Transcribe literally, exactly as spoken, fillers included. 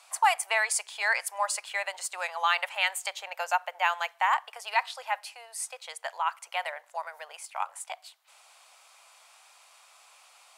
That's why it's very secure. It's more secure than just doing a line of hand stitching that goes up and down like that, because you actually have two stitches that lock together and form a really strong stitch.